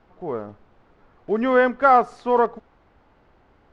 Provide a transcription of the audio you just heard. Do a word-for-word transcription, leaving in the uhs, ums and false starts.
Какое? У него МК сорок